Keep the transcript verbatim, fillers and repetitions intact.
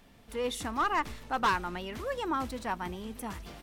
شما را و برنامه روی موج جوانی داریم.